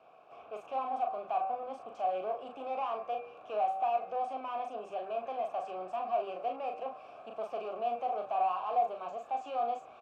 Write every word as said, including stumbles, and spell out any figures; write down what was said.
es que vamos a contar con un escuchadero itinerante que va a estar dos semanas inicialmente en la estación San Javier del metro y posteriormente rotará a las demás estaciones